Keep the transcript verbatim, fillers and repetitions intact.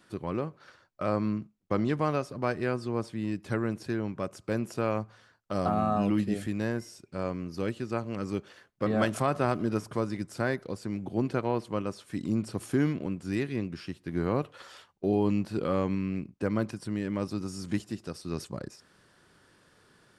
Rolle. Ähm, bei mir war das aber eher sowas wie Terence Hill und Bud Spencer, ähm, Ah, Louis de okay. Funès, ähm, solche Sachen. Also bei, mein Ja, Vater hat mir das quasi gezeigt aus dem Grund heraus, weil das für ihn zur Film- und Seriengeschichte gehört. Und ähm, der meinte zu mir immer so, das ist wichtig, dass du das weißt.